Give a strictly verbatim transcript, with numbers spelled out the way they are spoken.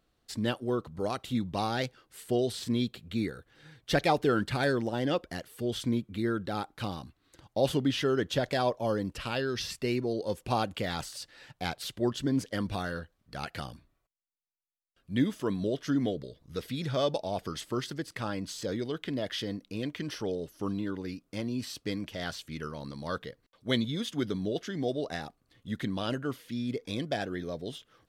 Network, brought to you by Full Sneak Gear. Check out their entire lineup at full sneak gear dot com. Also be sure to check out our entire stable of podcasts at sportsmans empire dot com. New from Moultrie Mobile, the Feed Hub offers first-of-its-kind cellular connection and control for nearly any spin cast feeder on the market. When used with the Moultrie Mobile app, you can monitor feed and battery levels,